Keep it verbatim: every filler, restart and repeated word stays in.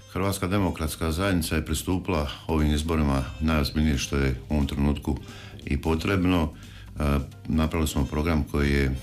Hrvatska demokratska zajednica je pristupila ovim izborima najozbiljnije što je u ovom trenutku i potrebno. Napravili smo program koji je